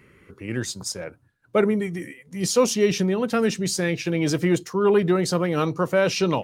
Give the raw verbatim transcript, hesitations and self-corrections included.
Peterson said. But I mean, the, the association, the only time they should be sanctioning is if he was truly doing something unprofessional.